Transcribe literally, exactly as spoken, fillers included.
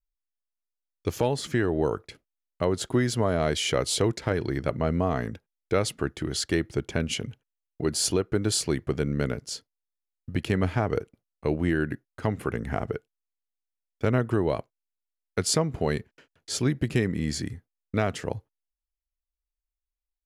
The false fear worked. I would squeeze my eyes shut so tightly that my mind, desperate to escape the tension, would slip into sleep within minutes. It became a habit, a weird, comforting habit. Then I grew up. At some point, sleep became easy, natural.